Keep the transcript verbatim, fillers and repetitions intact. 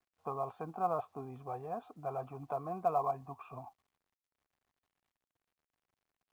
Seu del Centre d'Estudis Vallès de l'Ajuntament de la Vall d'Uixó.